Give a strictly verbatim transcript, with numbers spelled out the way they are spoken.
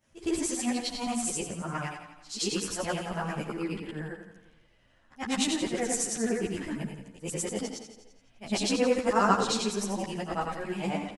It is a serious chance to get the Maya. She is still coming to agree to her. I'm sure that there's a spirit becoming existed. And she knew the God she was holding above her head.